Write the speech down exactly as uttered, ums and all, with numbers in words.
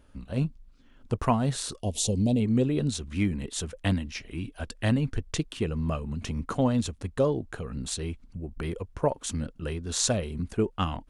The price of so many millions of units of energy at any particular moment in coins of the gold currency would be approximately the same throughout